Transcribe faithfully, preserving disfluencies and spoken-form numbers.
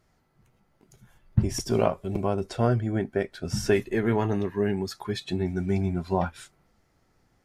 He stood up, and by the time he went back to his seat, everyone in the room was questioning the meaning of life.